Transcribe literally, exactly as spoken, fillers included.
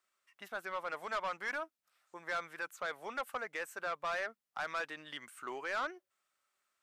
Diesmal sind wir auf einer wunderbaren Bühne und wir haben wieder zwei wundervolle Gäste dabei. Einmal den lieben Florian.